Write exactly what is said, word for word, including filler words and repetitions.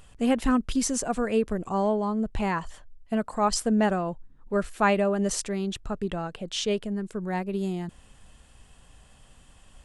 They had found pieces of her apron all along the path and across the meadow where Fido and the strange puppy dog had shaken them from Raggedy Ann.